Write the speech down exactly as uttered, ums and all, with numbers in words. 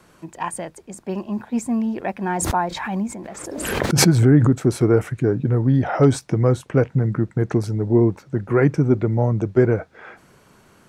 assets is being increasingly recognized by Chinese investors. This is very good for South Africa. You know, we host the most platinum group metals in the world. The greater the demand, the better.